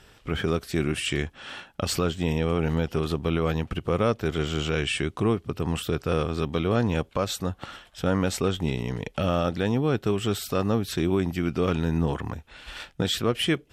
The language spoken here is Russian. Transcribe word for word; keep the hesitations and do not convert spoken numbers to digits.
профилактирующие осложнения во время этого заболевания препараты, разжижающие кровь, потому что это заболевание опасно своими осложнениями. А для него это уже становится его индивидуальной нормой. Значит, вообще